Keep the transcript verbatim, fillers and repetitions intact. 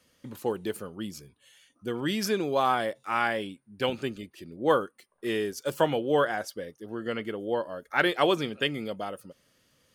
for a different reason. The reason why I don't think it can work is from a war aspect. If we're going to get a war arc, I didn't, I wasn't even thinking about it from